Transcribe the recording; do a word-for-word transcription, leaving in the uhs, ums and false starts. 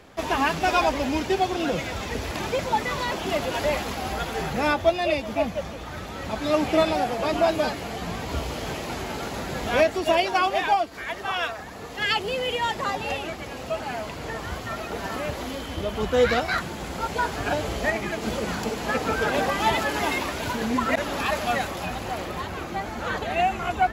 हात नका पकडू, मूर्ती पकडून दो. नाही आपण नाही आपल्याला उतरायला लागतं. बस बस बस. हे तू साई जाऊ नकोस. काढली व्हिडिओ झाली. तुला पोता येतं?